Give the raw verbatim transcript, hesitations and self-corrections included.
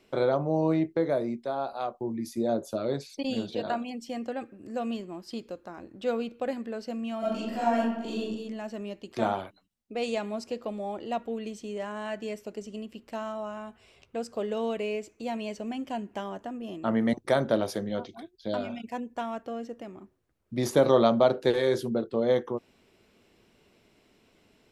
carrera muy pegadita a publicidad, ¿sabes? O Sí, yo sea, también siento lo, lo mismo, sí, total. Yo vi, por ejemplo, semiótica y, y- y en la semiótica claro, veíamos que como la publicidad y esto qué significaba, los colores, y a mí eso me encantaba a también. mí me encanta la semiótica. Ajá. O A mí me sea, encantaba todo ese tema. viste Roland Barthes, Humberto Eco,